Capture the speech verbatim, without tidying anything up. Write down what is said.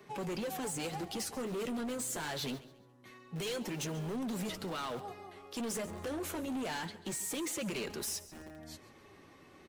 poderia fazer do que escolher uma mensagem. Dentro de um mundo virtual que nos é tão familiar e sem segredos.